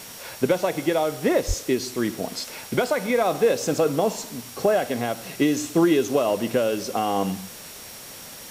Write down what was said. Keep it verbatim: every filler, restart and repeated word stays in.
The best I could get out of this is three points. The best I could get out of this, since the most clay I can have, is three as well, because um,